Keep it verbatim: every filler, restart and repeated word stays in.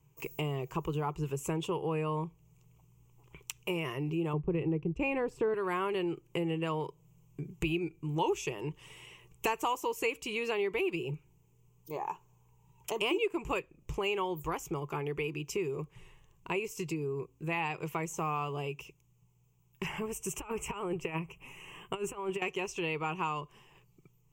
and a couple drops of essential oil, and, you know, put it in a container, stir it around, and, and it'll be lotion. That's also safe to use on your baby. Yeah. And, and you can put plain old breast milk on your baby, too. I used to do that if I saw, like, I was just telling Jack, I was telling Jack yesterday about how